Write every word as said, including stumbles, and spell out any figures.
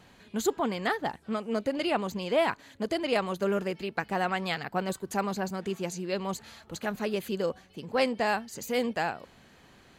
no supone nada, no, no tendríamos ni idea, no tendríamos dolor de tripa cada mañana cuando escuchamos las noticias y vemos pues, que han fallecido cincuenta, sesenta...